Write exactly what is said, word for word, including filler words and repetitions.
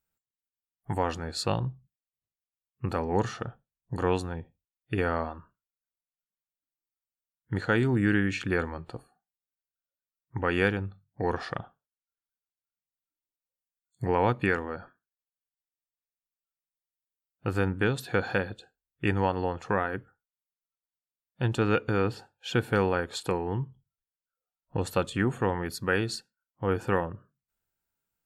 Важный сан, Долорша, Грозный, Иоанн. Михаил Юрьевич Лермонтов. Боярин Орша. Глава первая. Then burst her head in one long tribe, and to the earth she fell like stone, or statue from its base or a throne.